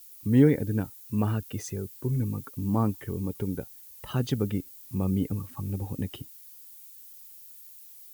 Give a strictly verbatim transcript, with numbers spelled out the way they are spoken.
ꯃꯤꯑꯣꯏ ꯑꯗꯨꯅ ꯃꯍꯥꯛꯀꯤ ꯁꯦꯜ ꯄꯨꯝꯅꯃꯛ ꯃꯥꯡꯈ꯭ꯔꯕ ꯃꯇꯨꯡꯗ ꯊꯥꯖꯕꯒꯤ ꯃꯃꯤ ꯑꯃ ꯐꯪꯅꯕ ꯍꯣꯠꯅꯈꯤ꯫